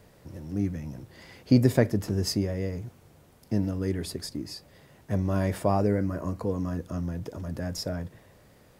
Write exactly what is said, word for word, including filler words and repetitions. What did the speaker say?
and leaving. And he defected to the C I A in the later sixties. And my father and my uncle on my, on my, on my dad's side,